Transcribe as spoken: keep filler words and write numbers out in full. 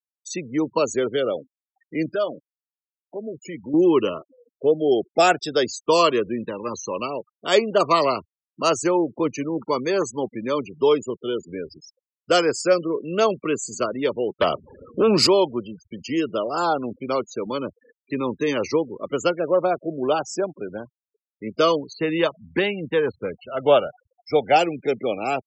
seguiu fazer verão. Então, como figura, como parte da história do Internacional, ainda vai lá. Mas eu continuo com a mesma opinião de dois ou três meses. D'Alessandro não precisaria voltar. Um jogo de despedida lá no final de semana que não tenha jogo, apesar que agora vai acumular sempre, né? Então, seria bem interessante. Agora, jogar um campeonato